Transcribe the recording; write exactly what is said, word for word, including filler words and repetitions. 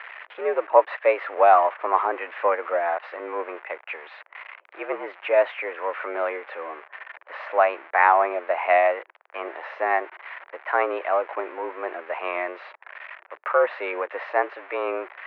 He knew the Pope's face well from a hundred photographs and moving pictures. Even his gestures were familiar to him. The slight bowing of the head in assent, the tiny eloquent movement of the hands. But Percy, with a sense of being